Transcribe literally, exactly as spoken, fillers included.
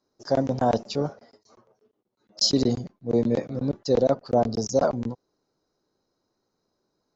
kandi ntacyo kiri mu bimutera kurangiza umukoro.